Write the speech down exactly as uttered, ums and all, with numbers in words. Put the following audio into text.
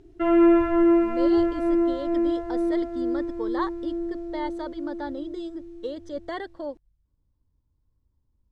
में इस केक दी असल कीमत कोला इक पैसा बी मता नेईं देङ, एह् चेतै रक्खो!